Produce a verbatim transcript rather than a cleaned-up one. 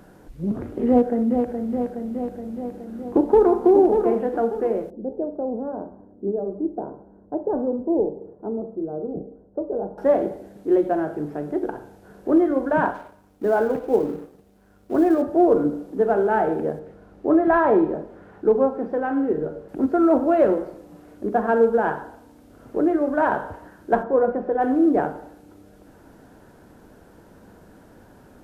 Irekan, irekan, irekan, irekan, irekan. Kukuruku, kaysa taupe. Bataw kauha, niyaw kita. At yahumpu, amos silaru. So que las seis, ilaykan natin sa jelas. Unilubla, de balupun. Unilupun, de balay. Unilay, los huevos que se la han ido. Son los huevos, en tajalubla. Unilubla, las cosas que se la niñas.